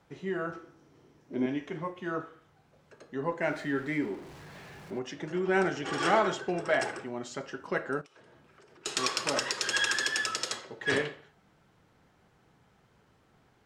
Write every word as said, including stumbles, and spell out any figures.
here, and then you can hook your your hook onto your D-loop. And what you can do then is you can draw this spool back. You want to set your clicker for a click. Okay.